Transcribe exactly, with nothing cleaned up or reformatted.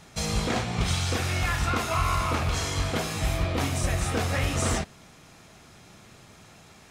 He sets the pace.